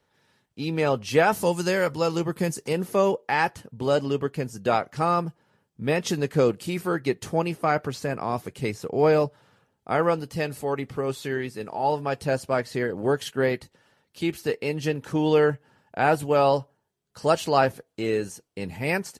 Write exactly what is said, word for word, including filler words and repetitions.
Email Jeff over there at Bled Lubricants, info at bled lubricants dot com. Mention the code Kiefer, get twenty-five percent off a case of oil. I run the ten forty Pro Series in all of my test bikes here. It works great. Keeps the engine cooler as well. Clutch life is enhanced